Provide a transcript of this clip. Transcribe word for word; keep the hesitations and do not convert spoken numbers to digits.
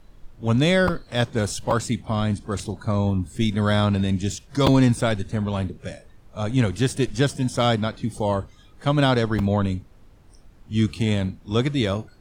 when they're at the Sparsey Pines, Bristol Cone, feeding around, and then just going inside the timberline to bed, uh, you know, just just inside, not too far, coming out every morning, you can look at the elk,